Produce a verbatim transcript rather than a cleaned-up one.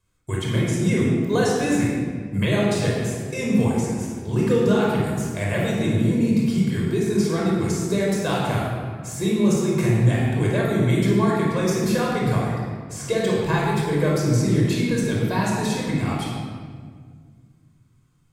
which makes you less busy. Mail checks, invoices, legal documents, and everything you need to keep your business running with Stamps dot com. Seamlessly connect with every major marketplace and shopping cart. Schedule package pickups and see your cheapest and fastest shipping option.